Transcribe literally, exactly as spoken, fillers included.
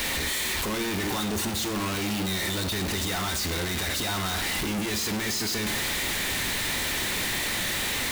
Come vedete, quando funzionano le linee la gente chiama, anzi per la verità chiama, invia sms sempre.